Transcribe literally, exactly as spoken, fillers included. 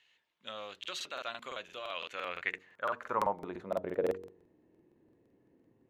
Čo sa dá tankovať do aut, keď elektromobily sú napríklad